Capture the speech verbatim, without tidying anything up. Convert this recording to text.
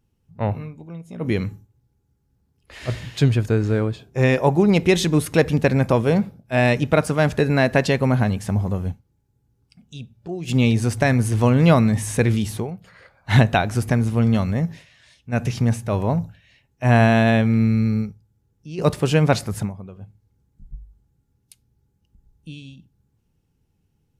O. W ogóle nic nie robiłem. A czym się wtedy zająłeś? E, ogólnie pierwszy był sklep internetowy e, i pracowałem wtedy na etacie jako mechanik samochodowy. I później zostałem zwolniony z serwisu. Tak, zostałem zwolniony natychmiastowo. E, I otworzyłem warsztat samochodowy. I